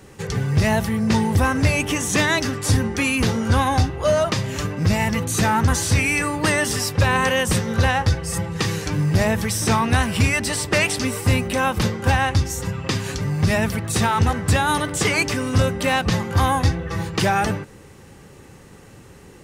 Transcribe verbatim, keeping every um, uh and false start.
Every move I make is anger to be alone. Whoa. And anytime I see you is as bad as the last. And every song I hear just makes me think of the past. And every time I'm down I take a look at my own. Gotta